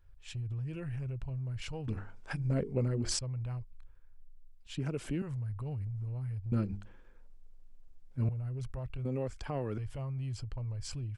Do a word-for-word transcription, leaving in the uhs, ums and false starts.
She had laid her head upon my shoulder that night when I was summoned out. She had a fear of my going, though I had none. And when I was brought to the North Tower, they found these upon my sleeve.